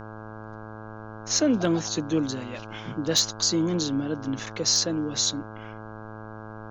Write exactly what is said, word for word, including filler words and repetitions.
Sanda i tetteddu Lezzayer? D asteqsi i nezmer ad d-nefk ass-a n wass-n.